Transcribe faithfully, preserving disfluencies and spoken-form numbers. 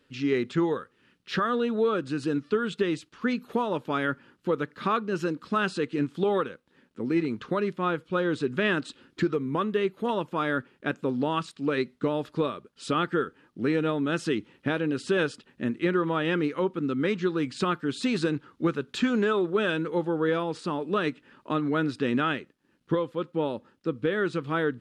P G A Tour. Charlie Woods is in Thursday's pre-qualifier for the Cognizant Classic in Florida. The leading twenty-five players advance to the Monday qualifier at the Lost Lake Golf Club. Soccer, Lionel Messi had an assist, and Inter Miami opened the Major League Soccer season with a two nil win over Real Salt Lake on Wednesday night. Pro football, the Bears have hired